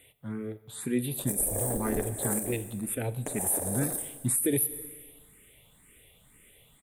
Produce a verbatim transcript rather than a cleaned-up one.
e, süreci içerisinde, olayların kendi gidişatı içerisinde ister